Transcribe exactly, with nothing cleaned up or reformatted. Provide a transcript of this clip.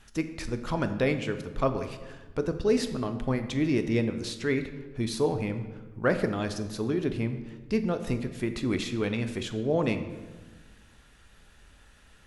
Stick to the common danger of the public, but the policeman on point duty at the end of the street, who saw him, recognised and saluted him, did not think it fit to issue any official warning.